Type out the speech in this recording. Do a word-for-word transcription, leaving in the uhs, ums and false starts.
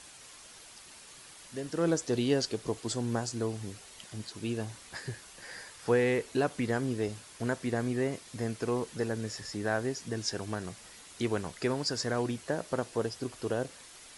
Dentro de las teorías que propuso Maslow en su vida fue la pirámide, una pirámide dentro de las necesidades del ser humano. Y bueno, ¿qué vamos a hacer ahorita para poder estructurar